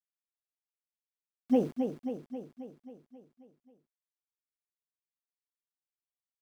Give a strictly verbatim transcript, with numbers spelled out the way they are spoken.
はいはいはいはいはいはいはいはいはい。